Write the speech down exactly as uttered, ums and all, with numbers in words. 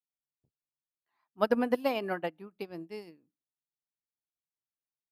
மொத மொதல்ல என்னோட டியூட்டி வந்து